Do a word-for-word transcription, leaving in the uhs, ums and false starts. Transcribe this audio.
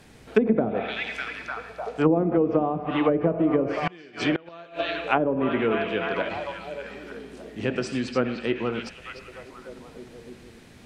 Think about it. The alarm goes off and you wake up and you go, snooze, you know what? I don't need to go to the gym today. You hit the snooze button eight minutes.